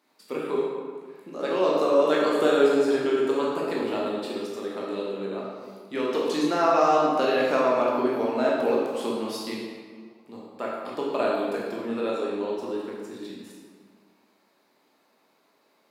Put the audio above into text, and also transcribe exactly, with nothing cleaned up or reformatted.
Sprchu? No, tak, to. tak od té doby jsem si řekl, že tohle taky možná není činnost, to nechám dělat Darwina. Jo, to přiznávám, tady nechávám Markovi volné pole působnosti. No tak a to praní, tak to mě teda zajímalo, co teď chceš říct.